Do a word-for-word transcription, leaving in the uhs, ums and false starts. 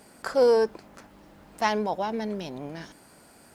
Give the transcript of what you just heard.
คือแฟนบอกว่ามันเหม็นนะ